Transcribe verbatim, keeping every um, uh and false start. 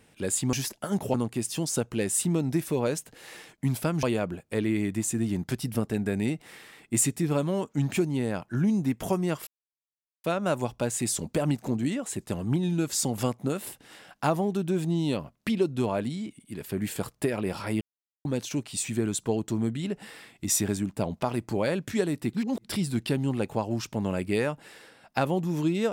La Simone juste incroyable en question s'appelait Simone Desforest, une femme incroyable. Elle est décédée il y a une petite vingtaine d'années et c'était vraiment une pionnière, l'une des premières femmes à avoir passé son permis de conduire, c'était en mille neuf cent vingt-neuf. Avant de devenir pilote de rallye, il a fallu faire taire les railleries machos qui suivaient le sport automobile et ses résultats ont parlé pour elle. Puis elle a été conductrice de camion de la Croix-Rouge pendant la guerre, avant d'ouvrir